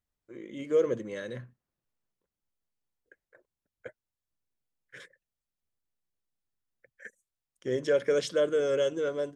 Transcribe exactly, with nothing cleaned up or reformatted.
İyi görmedim yani. Genç arkadaşlardan öğrendim hemen.